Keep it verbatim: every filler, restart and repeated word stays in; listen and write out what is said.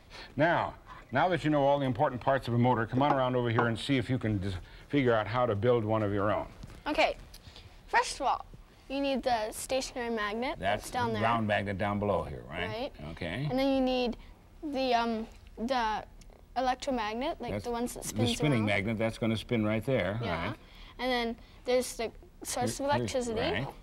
Now, now that you know all the important parts of a motor, come on around over here and see if you can figure out how to build one of your own. Okay. First of all, you need the stationary magnet. That's, that's down there. Round magnet down below here, right? Right. Okay. And then you need the um the electromagnet, like that's the ones that spins The spinning around. magnet, that's going to spin right there. Yeah. Right. And then there's the source of electricity. Right.